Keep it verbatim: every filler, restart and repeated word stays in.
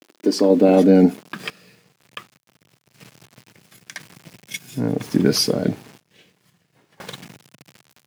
this all dialed in. Now let's do this side.